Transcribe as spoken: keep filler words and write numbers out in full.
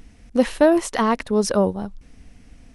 The first act was over.